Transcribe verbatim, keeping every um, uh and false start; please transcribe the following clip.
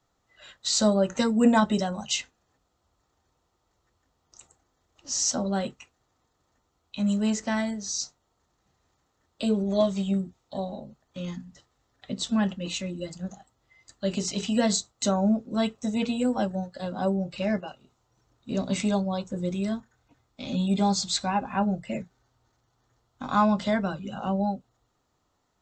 So, like, there would not be that much. So, like, anyways, guys, I love you all, and I just wanted to make sure you guys know that. Like, it's, if you guys don't like the video, I won't, I, I won't care about you. You don't, if you don't like the video, and you don't subscribe, I won't care. I, I won't care about you. I won't,